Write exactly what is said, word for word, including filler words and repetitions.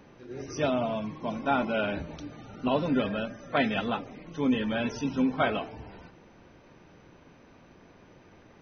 向广大的劳动者们拜年了，祝你们新春快乐。